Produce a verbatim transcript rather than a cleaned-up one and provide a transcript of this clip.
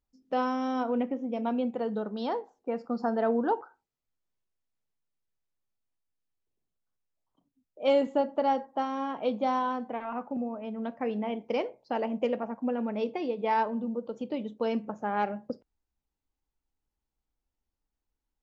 Está una que se llama Mientras dormías, que es con Sandra Bullock. Esa trata, ella trabaja como en una cabina del tren, o sea, la gente le pasa como la monedita y ella hunde un botoncito y ellos pueden pasar, pues,